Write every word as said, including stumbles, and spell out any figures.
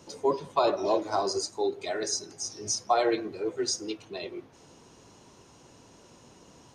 Fortified log houses called garrisons, inspiring Dover's nickname.